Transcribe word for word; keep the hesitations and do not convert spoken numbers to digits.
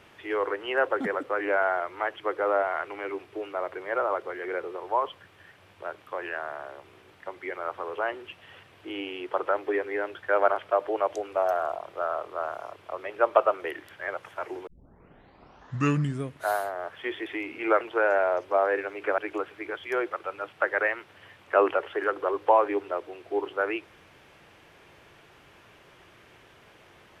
sí, o renyida, perquè la colla Maig va quedar només un punt de la primera, de la colla Gretes del Bosc, la colla campiona de fa dos anys, i per tant podríem dir doncs, que van estar a punt a punt de, de, de, almenys d'empatar amb ells, eh, de passar-lo. Déu-n'hi-do. Uh, sí, sí, sí, i doncs uh, va haver-hi una mica de reclassificació i per tant destacarem que el tercer lloc del pòdium del concurs de Vic